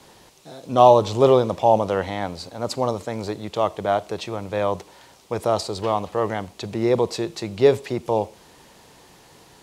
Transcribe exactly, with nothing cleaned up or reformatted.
knowledge literally in the palm of their hands. And that's one of the things that you talked about, that you unveiled with us as well in the program, to be able to, to give people